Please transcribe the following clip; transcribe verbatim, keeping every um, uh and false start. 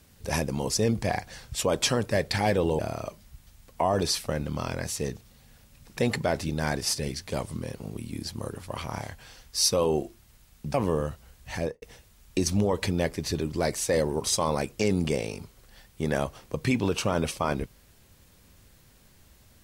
that had the most impact. So I turned that title over to an artist friend of mine. I said, think about the United States government when we use murder for hire. So cover had, is more connected to the, like, say, a song like Endgame, you know, but people are trying to find a